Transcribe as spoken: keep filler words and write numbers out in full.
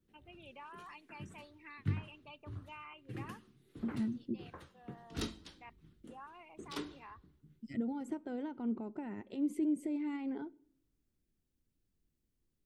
cái gì đó anh trai say hi, anh trai trong gai gì đó. Chị đẹp đặt gió say gì hả? Dạ đúng rồi, sắp tới là còn có cả em xinh say hi nữa.